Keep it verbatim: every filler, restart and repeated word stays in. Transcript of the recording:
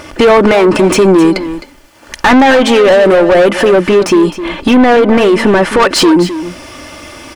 The old man continued, I married you, Eleanor Wade, for your beauty. You married me for my fortune.